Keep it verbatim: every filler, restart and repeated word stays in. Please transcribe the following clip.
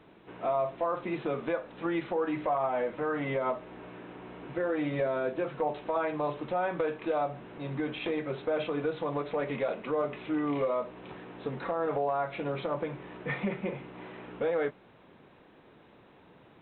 uh, Farfisa V I P three forty-five. Very, uh, very uh, difficult to find most of the time, but uh, in good shape especially. This one looks like it got drugged through uh, some carnival action or something. But anyway.